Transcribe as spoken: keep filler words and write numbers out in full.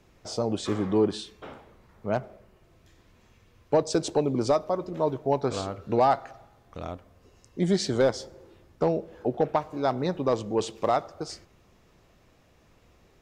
dos servidores, né? Pode ser disponibilizado para o Tribunal de Contas claro. do Acre. Claro. E vice-versa. Então, o compartilhamento das boas práticas